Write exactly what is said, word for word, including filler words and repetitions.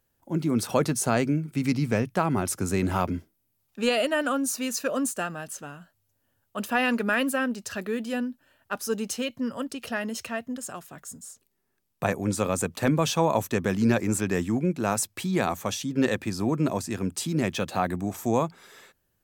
und die uns heute zeigen, wie wir die Welt damals gesehen haben. Wir erinnern uns, wie es für uns damals war und feiern gemeinsam die Tragödien, Absurditäten und die Kleinigkeiten des Aufwachsens. Bei unserer Septemberschau auf der Berliner Insel der Jugend las Pia verschiedene Episoden aus ihrem Teenager-Tagebuch vor,